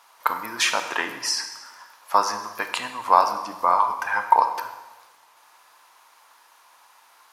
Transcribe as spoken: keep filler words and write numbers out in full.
camisa xadrez, fazendo um pequeno vaso de barro terracota.